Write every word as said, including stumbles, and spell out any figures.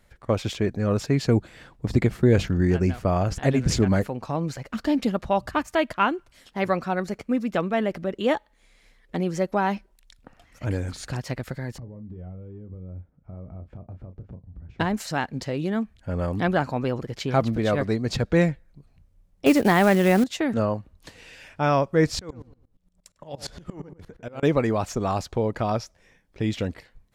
across the street in the Odyssey, so we have to get through this really fast. I, I need to slow my phone call and was like, okay, I'm doing a podcast, I can't. Like, Ron Connor was like, can we be done by like about eight? And he was like, why? I, like, I know. Just gotta take it for cards. I wanted the out of you, but uh, I, I, felt, I felt the fucking pressure. I'm sweating too, you know. I know. I'm not going to be able to get changed. Haven't been able sure. to eat my chippy. Eat it now when you're doing it, sure. No. Uh, right, so also, if anybody watched the last podcast, please drink